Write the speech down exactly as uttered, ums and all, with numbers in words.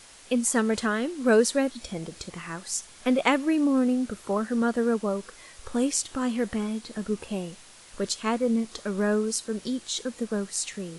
In summertime, Rose-Red attended to the house, and every morning before her mother awoke, placed by her bed a bouquet, which had in it a rose from each of the rose trees.